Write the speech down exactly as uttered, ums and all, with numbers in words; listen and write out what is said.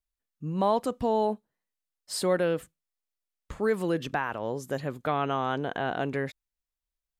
multiple sort of privilege battles that have gone on uh, under